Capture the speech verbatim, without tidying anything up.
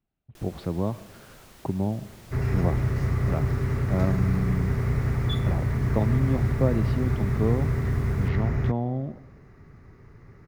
pour savoir comment on va. Voilà. Euh, alors, quand on n'ignore pas les signaux de ton corps, j'entends